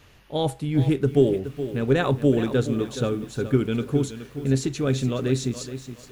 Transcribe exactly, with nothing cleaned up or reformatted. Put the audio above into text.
after you hit the ball. Now, without a ball, it doesn't look so so good. And of course, in a situation like this, it's